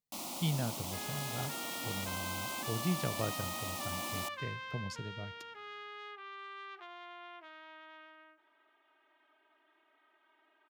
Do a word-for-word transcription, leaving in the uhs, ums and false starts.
いいなと思ったのが、このおじいちゃんおばあちゃんとの関係ってともすれば